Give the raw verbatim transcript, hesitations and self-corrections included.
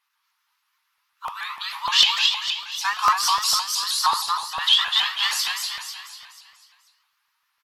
cinquante-six pour cent de la jeunesse.